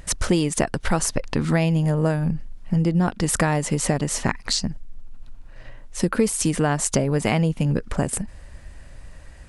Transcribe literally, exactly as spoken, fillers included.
was pleased at the prospect of reigning alone, and did not disguise her satisfaction. So Christie's last day was anything but pleasant.